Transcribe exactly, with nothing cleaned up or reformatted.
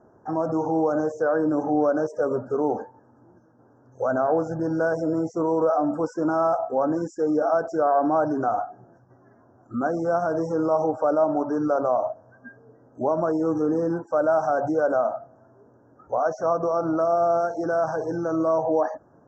نحمده ونستعينه ونستغفره ونعوذ بالله من شرور أنفسنا ومن سيئات أعمالنا من يهده الله فلا مضل له ومن يضلل فلا هادي له وأشهد أن لا إله إلا الله وحده